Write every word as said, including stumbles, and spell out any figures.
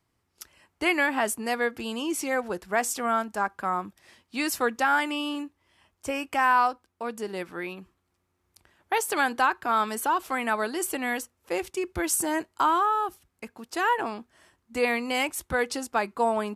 Dinner has never been easier with restaurant dot com. Used for dining, takeout, or delivery. restaurant dot com is offering our listeners fifty percent off. ¿Escucharon? Their next purchase by going